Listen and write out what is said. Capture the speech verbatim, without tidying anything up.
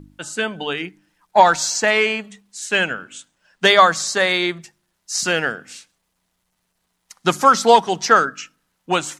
assembly are saved sinners. They are saved sinners. The first local church was